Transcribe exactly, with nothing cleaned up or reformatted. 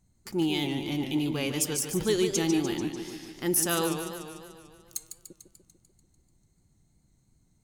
me in in any way. This was completely genuine. And so